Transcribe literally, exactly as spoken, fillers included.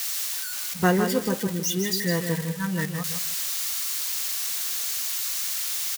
Valors o patologies que determinen la nostra